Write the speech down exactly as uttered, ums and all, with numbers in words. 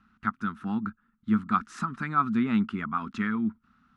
Captain Fogg, you've got something of the Yankee about you."